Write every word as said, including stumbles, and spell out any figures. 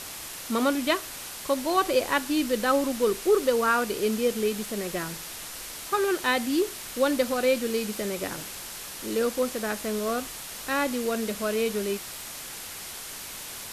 Mamadou Dia ko goto e ardiɓe dawrugol ɓurɓe wawde e nder leydi Sénégal holon aadi wonde horejo leydi Sénégal Léopold Sédar Senghor aadi wonde horejo leydi